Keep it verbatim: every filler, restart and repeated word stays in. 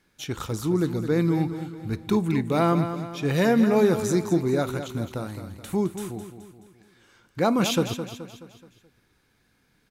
שחזו לגבינו בטוב ליבם שהם לא יחזיקו ביחד שנתיים. טפו טפו. גם השדרן